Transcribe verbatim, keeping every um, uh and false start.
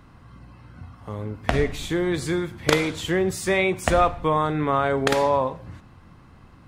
Hung pictures of patron saints up on my wall.